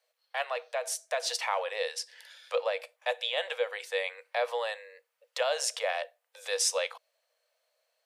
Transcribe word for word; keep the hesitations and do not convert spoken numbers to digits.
And, like, that's that's just how it is. But, like, at the end of everything, Evelyn does get this, like,